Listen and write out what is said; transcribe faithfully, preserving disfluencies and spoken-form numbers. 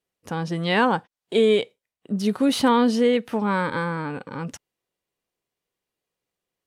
t'es ingénieur. Et du coup, changer pour un, un, un